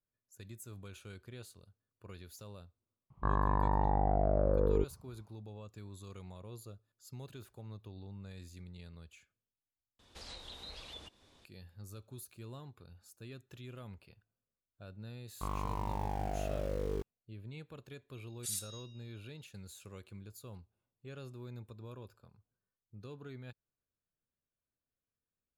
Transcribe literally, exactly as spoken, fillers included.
Садится в большое кресло против стола, боком к окну, в которое сквозь голубоватые узоры мороза смотрит в комнату лунная зимняя ночь. Закуски и лампы стоят три рамки. Одна из черного плюша, и в ней портрет пожилой дородной женщины с широким лицом и раздвоенным подбородком. Добрый мягкий